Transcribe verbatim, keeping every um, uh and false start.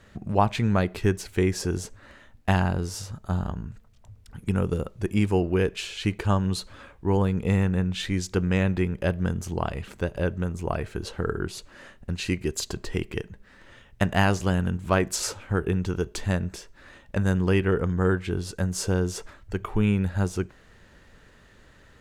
watching my kids' faces as, um, you know, the, the evil witch, she comes rolling in and she's demanding Edmund's life, that Edmund's life is hers and she gets to take it. And Aslan invites her into the tent and then later emerges and says the queen has a